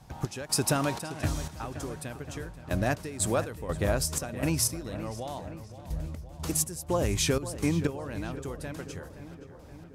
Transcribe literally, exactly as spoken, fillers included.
projects atomic time, outdoor temperature, and that day's weather forecasts on any ceiling or wall. Its display shows indoor and outdoor temperature,